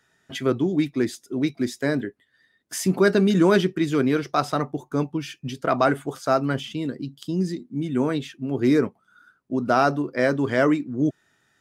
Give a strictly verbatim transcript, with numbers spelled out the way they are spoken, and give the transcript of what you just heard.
do Weekly, Weekly Standard, cinquenta milhões de prisioneiros passaram por campos de trabalho forçado na China e quinze milhões morreram. O dado é do Harry Wu.